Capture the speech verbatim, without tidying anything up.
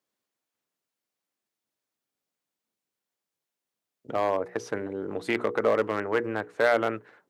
آه، تحس إن الموسيقى كده قريبة من ودنك فعلًا،